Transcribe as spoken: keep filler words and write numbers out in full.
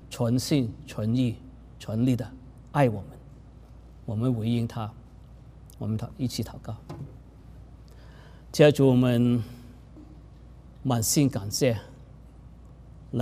全心全意全力的爱我们，我们回应他，我们一起祷告。接着我们满心感谢